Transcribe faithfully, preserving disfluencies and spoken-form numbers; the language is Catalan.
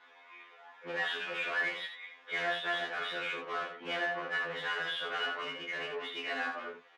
Diversos usuaris ja expressen el seu suport i han aportat més dades sobre la política lingüística d'Apple.